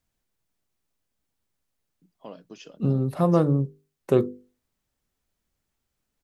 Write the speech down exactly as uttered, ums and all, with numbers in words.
后来不喜欢他。嗯，他们的